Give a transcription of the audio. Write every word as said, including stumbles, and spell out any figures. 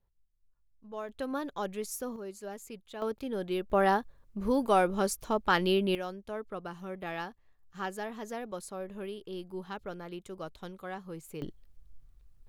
বৰ্তমান অদৃশ্য হৈ যোৱা চিত্ৰাৱতী নদীৰ পৰা ভূগৰ্ভস্থ পানীৰ নিৰন্তৰ প্ৰৱাহৰ দ্বাৰা হাজাৰ হাজাৰ বছৰ ধৰি এই গুহা প্ৰণালীটো গঠন কৰা হৈছিল।